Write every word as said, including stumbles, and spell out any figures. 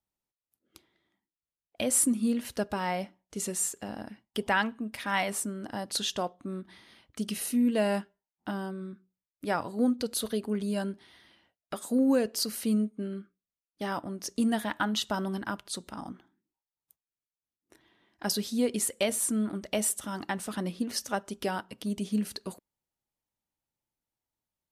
Essen hilft dabei, dieses äh, Gedankenkreisen äh, zu stoppen, die Gefühle ähm, ja, runter zu regulieren, Ruhe zu finden, ja, und innere Anspannungen abzubauen. Also hier ist Essen und Essdrang einfach eine Hilfsstrategie, die hilft,